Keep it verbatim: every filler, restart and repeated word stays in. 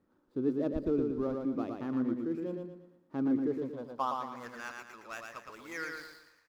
So this episode is brought to you by Hammer Nutrition. Hammer Nutrition has been sponsoring me as an athlete for the last couple of years.